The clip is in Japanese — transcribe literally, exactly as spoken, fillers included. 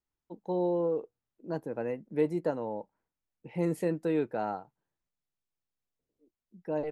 こう、なんていうのかね、ベジータの変遷というか、が